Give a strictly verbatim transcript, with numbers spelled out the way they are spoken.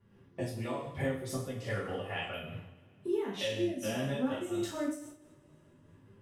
As we all prepare for something terrible to happen. Yeah, she And is then it running doesn't. towards